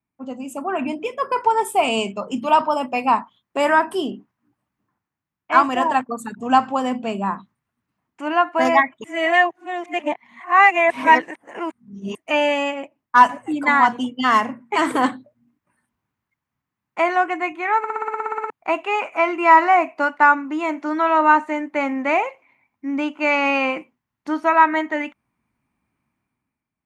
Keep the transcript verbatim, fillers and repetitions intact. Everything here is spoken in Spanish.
Muchas te dice, bueno, yo entiendo que puede ser esto y tú la puedes pegar, pero aquí, ah, mira otra cosa, tú la puedes pegar. Tú la puedes pegar. eh, a, como atinar. En lo que te quiero es que el dialecto también tú no lo vas a entender, ni que tú solamente di